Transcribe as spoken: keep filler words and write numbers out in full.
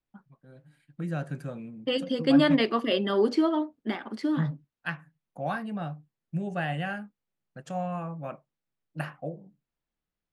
Hoặc là bây giờ thường thường Thế trong thế cái nhân đấy có phải nấu trước không? Đảo trước à? không à có nhưng mà mua về nhá là cho vào đảo,